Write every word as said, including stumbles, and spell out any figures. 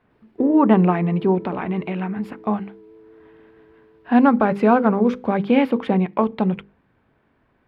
uudenlainen juutalainen elämänsä on. Hän on paitsi alkanut uskoa Jeesukseen ja ottanut